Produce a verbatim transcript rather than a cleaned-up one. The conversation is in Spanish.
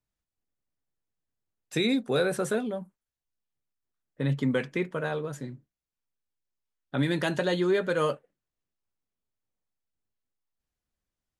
Sí, puedes hacerlo. Tienes que invertir para algo así. A mí me encanta la lluvia, pero